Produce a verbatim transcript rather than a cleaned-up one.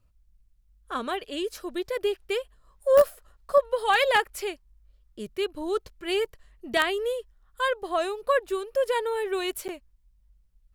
আমার এই ছবিটা দেখতে, উফ্, খুব ভয় লাগছে। এতে ভূত, প্রেত, ডাইনি আর ভয়ঙ্কর জন্তু জানোয়ার রয়েছে।